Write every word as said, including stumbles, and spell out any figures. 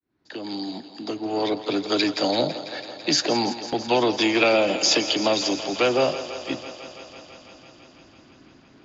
Искам да говоря предварително. Искам отбора да играе всеки мач за победа и